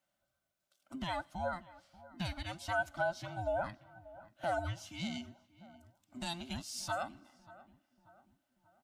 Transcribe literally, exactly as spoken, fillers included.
Therefore, David himself calls him Lord. How is he then his son?